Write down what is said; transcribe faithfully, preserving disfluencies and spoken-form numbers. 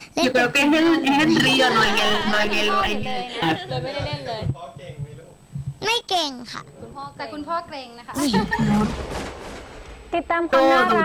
Yo creo que es el, es el río, no en el no en elเลยเลยไม่ได้เล่นเลยพ่อเก่งไม่รู้ไม่เก่งค่ะคุณพ่อแต่คุณพ่อเก่งนะคะติดตามความน่ารัก